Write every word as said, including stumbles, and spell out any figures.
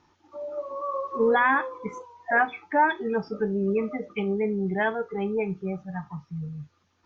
La Stavka y los supervivientes en Leningrado creían que eso era posible.